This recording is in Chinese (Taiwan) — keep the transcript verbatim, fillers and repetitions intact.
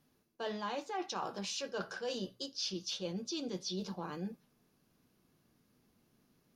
本来在找的是个可以一起前进的集团。